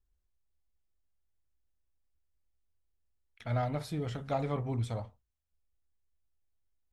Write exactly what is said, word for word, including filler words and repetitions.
انا عن نفسي بشجع ليفربول بصراحه.